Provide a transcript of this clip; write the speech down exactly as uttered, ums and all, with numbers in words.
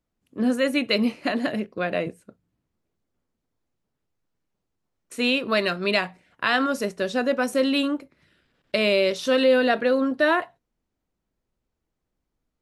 No sé si tenés ganas de jugar a eso. Sí, bueno, mira, hagamos esto. Ya te pasé el link. Eh, yo leo la pregunta.